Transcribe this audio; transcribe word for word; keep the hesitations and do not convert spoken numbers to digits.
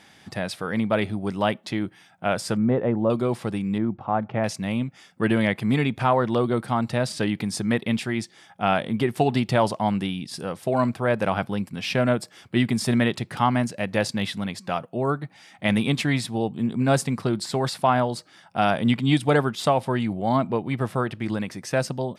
contest for anybody who would like to uh, submit a logo for the new podcast name. We're doing a community-powered logo contest, so you can submit entries uh, and get full details on the uh, forum thread that I'll have linked in the show notes, but you can submit it to comments at destination linux dot org, and the entries will must include source files, uh, and you can use whatever software you want, but we prefer it to be Linux accessible.